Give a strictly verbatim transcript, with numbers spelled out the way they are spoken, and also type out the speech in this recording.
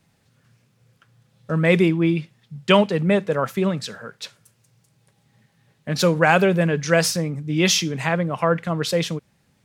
Or maybe we don't admit that our feelings are hurt. And so rather than addressing the issue and having a hard conversation with